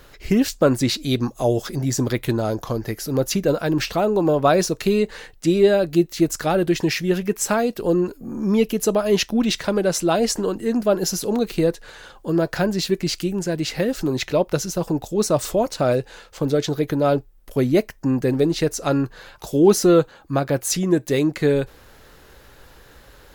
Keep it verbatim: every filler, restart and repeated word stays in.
hilft man sich eben auch in diesem regionalen Kontext. Und man zieht an einem Strang und man weiß, okay, der geht jetzt gerade durch eine schwierige Zeit und mir geht's aber eigentlich gut, ich kann mir das leisten und irgendwann ist es umgekehrt und man kann sich wirklich gegenseitig helfen. Und ich glaube, das ist auch ein großer Vorteil von solchen regionalen Projekten, denn wenn ich jetzt an große Magazine denke,